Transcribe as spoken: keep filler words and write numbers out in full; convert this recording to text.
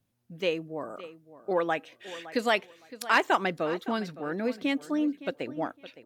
they were, they were. or like, because like, like I thought my Bose ones were noise canceling, but they weren't.